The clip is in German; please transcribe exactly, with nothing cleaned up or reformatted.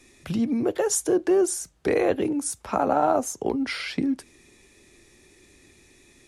blieben Reste des Beringspalas und Schild.